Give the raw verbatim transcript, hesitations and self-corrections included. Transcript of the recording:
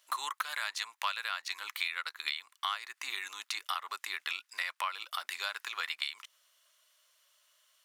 ഗൂർഖ രാജ്യം പല രാജ്യങ്ങൾ കീഴടക്കുകയും ആയിരത്തി എഴുന്നൂറ്റി അറുപത്തിയെട്ടിൽ നേപ്പാളിൽ അധികാരത്തിൽ വരികയും